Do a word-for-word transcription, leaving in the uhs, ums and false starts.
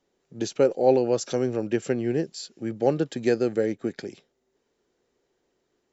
Despite all of us coming from different units, we bonded together very quickly.